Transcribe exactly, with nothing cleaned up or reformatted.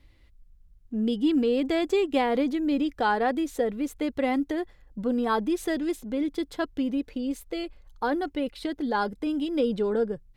मिगी मेद ऐ जे गैरेज मेरी कारा दी सर्विस दे परैंत्त बुनयादी सर्विस बिल च छप्पी दी फीस ते अनअपेक्षत लागतें गी नेईं जोड़ग।